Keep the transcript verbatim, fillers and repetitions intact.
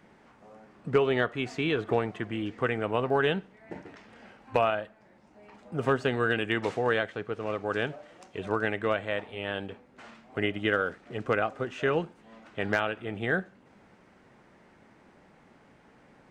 building our P C is going to be putting the motherboard in, but the first thing we're going to do before we actually put the motherboard in is we're going to go ahead and we need to get our input output shield and mount it in here.